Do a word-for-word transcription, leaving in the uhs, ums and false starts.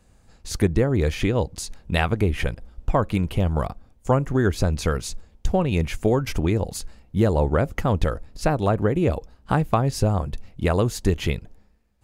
Scuderia shields, navigation, parking camera, front rear sensors, twenty inch forged wheels, yellow rev counter, satellite radio, hi-fi sound, yellow stitching.